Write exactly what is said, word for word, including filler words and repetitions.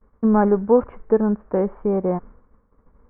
любовь четырнадцатая серия